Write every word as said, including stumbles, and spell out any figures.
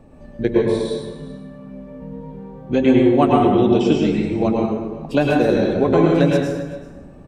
Because when you want to do the Shuddhi, you want to cleanse their life, what are you cleansing?